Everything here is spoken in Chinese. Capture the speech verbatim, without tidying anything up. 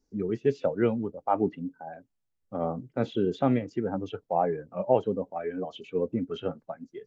有一些小任务的发布平台，呃，但是上面基本上都是华人，而澳洲的华人老实说并不是很团结。